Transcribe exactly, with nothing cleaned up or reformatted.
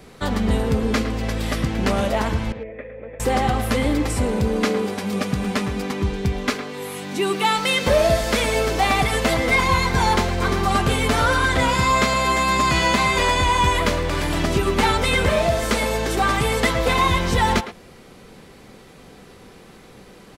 I knew what I myself into. You got me breathing better than ever. I'm walking on air. You got me racing, trying to catch up.